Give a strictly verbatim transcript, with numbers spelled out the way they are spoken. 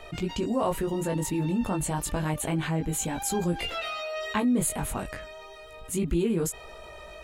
liegt die Uraufführung seines Violinkonzerts bereits ein halbes Jahr zurück. Ein Misserfolg. Sibelius